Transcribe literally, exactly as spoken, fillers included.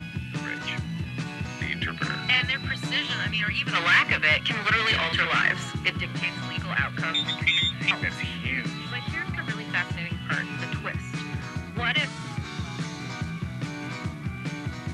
the rich, the interpreter. And their precision, I mean, or even a lack of it, can literally alter lives. It dictates legal outcomes. That's huge. But here's the really fascinating part, the twist. What if